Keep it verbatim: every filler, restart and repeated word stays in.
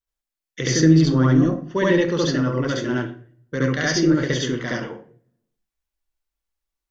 Ese mismo año fue electo senador nacional, pero casi no ejerció el cargo.